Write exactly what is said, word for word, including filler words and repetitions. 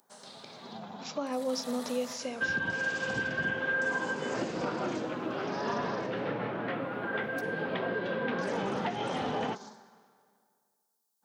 For I was not yet self.